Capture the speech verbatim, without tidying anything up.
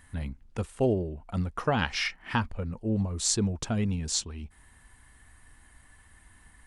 The fall and the crash happen almost simultaneously.